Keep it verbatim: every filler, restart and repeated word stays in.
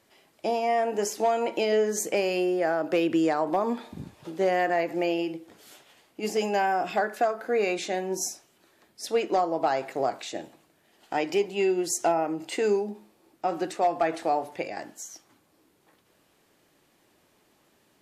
And this one is a uh, baby album that I've made using the Heartfelt Creations Sweet Lullaby collection. I did use um, two of the twelve by twelve pads.